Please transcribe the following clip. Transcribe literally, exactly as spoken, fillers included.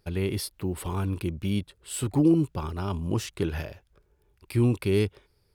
والے اس طوفان کے بیچ سکون پانا مشکل ہے کیونکہ